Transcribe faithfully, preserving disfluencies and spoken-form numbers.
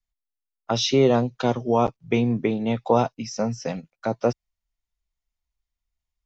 Hasieran kargua behin-behinekoa izan zen, katazkarik gabe.